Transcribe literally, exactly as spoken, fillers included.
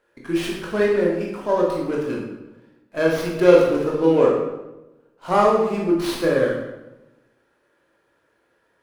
because should claim an equality with him, as he does with the Lord, how he would stand.